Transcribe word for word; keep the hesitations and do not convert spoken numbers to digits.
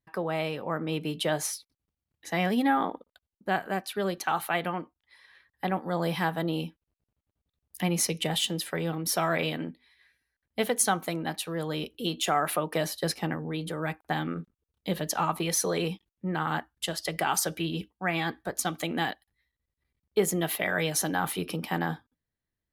away, or maybe just say, you know, that that's really tough. I don't, I don't really have any, any suggestions for you. I'm sorry. And if it's something that's really H R focused, just kind of redirect them. If it's obviously not just a gossipy rant, but something that is nefarious enough, you can kind of